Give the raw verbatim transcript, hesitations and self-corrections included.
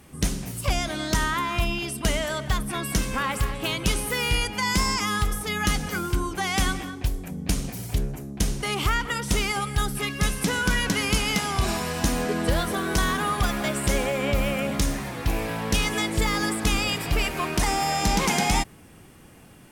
Telling lies, well, that's no surprise. Can you see them? See right through them. They have no shield, no secrets to reveal. It doesn't matter what they say. In the jealous games people play.